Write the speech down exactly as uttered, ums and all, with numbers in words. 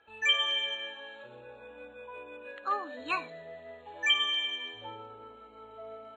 Oh, yes.